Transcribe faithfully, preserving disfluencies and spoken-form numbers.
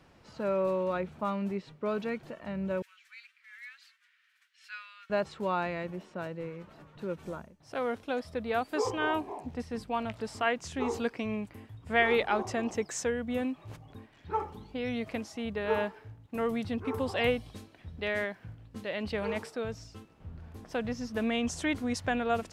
So I found this project and I was really curious, so that's why I decided to apply. So we're close to the office now. This is one of the side streets looking very authentic Serbian. Here you can see the Norwegian People's Aid, they're the N G O next to us. So this is the main street. We spend a lot of